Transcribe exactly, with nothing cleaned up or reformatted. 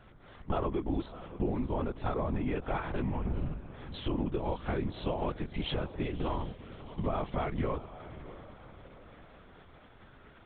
مرا ببوس به عنوان ترانه قهرمانی، سرود آخرین ساعات پیش از اعدام و فریاد